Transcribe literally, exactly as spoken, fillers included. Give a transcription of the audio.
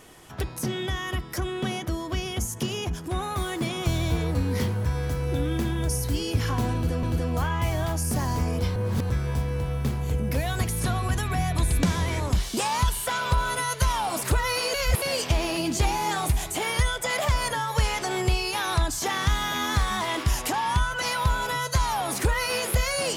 But tonight I come with a whiskey warning. Mm, sweetheart with the wild side. Girl next door with a rebel smile. Yes, I'm one of those crazy angels. Tilted halo with a neon shine. Call me one of those crazy